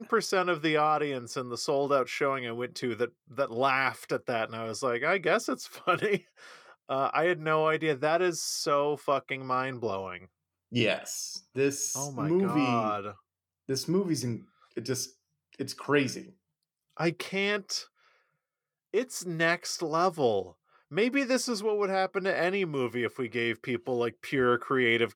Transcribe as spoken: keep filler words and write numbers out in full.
percent of the audience in the sold out showing I went to that that laughed at that, and I was like, I guess it's funny. Uh, I had no idea. That is so fucking mind blowing. Yes, this oh my movie, god, this movie's in, it just it's crazy. I can't. It's next level. Maybe this is what would happen to any movie if we gave people like pure creative